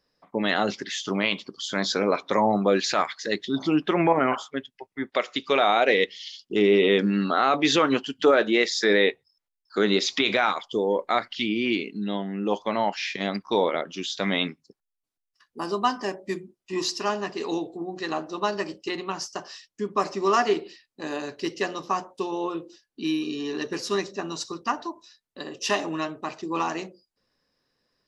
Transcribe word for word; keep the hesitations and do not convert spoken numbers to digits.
come altri strumenti che possono essere la tromba, il sax. Ecco, il, il trombone è uno strumento un po' più particolare, e, um, ha bisogno tuttora di essere, come dire, spiegato a chi non lo conosce ancora, giustamente. La domanda più, più strana, che, o comunque la domanda che ti è rimasta più particolare, eh, che ti hanno fatto i, le persone che ti hanno ascoltato, eh, c'è una in particolare?